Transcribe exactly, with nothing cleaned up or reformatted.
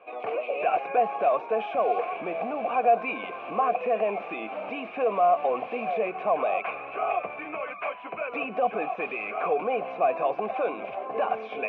Das Beste aus der Show mit Noob Hagadi, Mark Terenzi, Die Firma und D J Tomek. Die Doppel-C D Komet zweitausendfünf. Das schlecht.